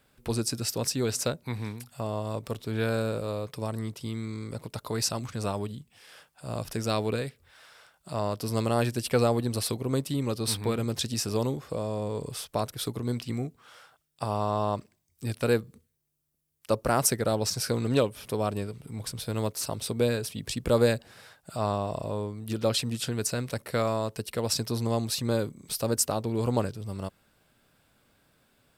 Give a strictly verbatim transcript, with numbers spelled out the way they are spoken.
pozici testovacího jezdce, mm-hmm. uh, protože uh, tovární tým jako takový sám už nezávodí uh, v těch závodech. Uh, to znamená, že teďka závodím za soukromý tým, letos mm-hmm. pojedeme třetí sezonu uh, zpátky v soukromém týmu a je tady ta práce, která vlastně jsem neměl v továrně, mohl jsem se věnovat sám sobě, svý přípravě a dalším dílčím věcem, tak teďka vlastně to znova musíme stavět s tátou dohromady, to znamená